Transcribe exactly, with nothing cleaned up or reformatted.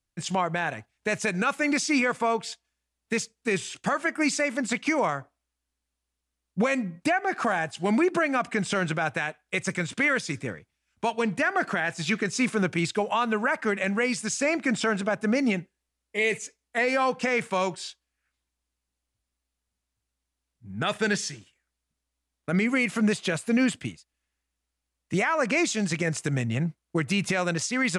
Smartmatic. That said, nothing to see here, folks. This, this is perfectly safe and secure. When Democrats, when we bring up concerns about that, it's a conspiracy theory. But when Democrats, as you can see from the piece, go on the record and raise the same concerns about Dominion, it's A-OK, folks. Nothing to see here. Let me read from this Just the News piece. The allegations against Dominion were detailed in a series of